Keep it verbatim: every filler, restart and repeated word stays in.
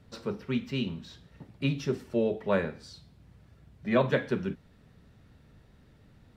for three teams, each of four players. The object of the